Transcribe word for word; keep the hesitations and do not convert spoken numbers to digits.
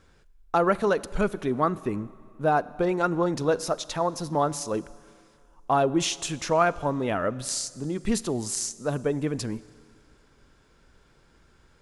I recollect perfectly one thing, that being unwilling to let such talents as mine sleep, I wished to try upon the Arabs the new pistols that had been given to me.